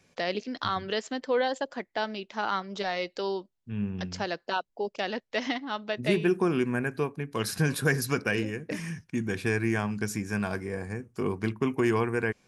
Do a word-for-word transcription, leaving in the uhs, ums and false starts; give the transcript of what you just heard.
है, लेकिन आमरस में थोड़ा सा खट्टा मीठा आम जाए तो हम्म। अच्छा लगता है। आपको क्या लगता है, आप जी बताइए। बिल्कुल, मैंने तो अपनी पर्सनल चॉइस बताई है कि दशहरी आम का सीजन आ गया है, तो बिल्कुल कोई और वैरायटी